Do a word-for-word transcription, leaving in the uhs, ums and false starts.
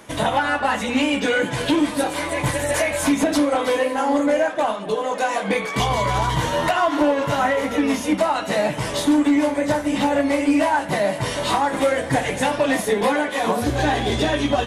हवाबाजी leader sexy से छोड़ा मेरे नाम और मेरा काम दोनों का है बिग ऑरा। काम बोलता है इतनी सी बात है, स्टूडियो में जाती हर मेरी रात है। हार्ड वर्क का एग्जाम्पल इससे बड़ा क्या हो सकता है।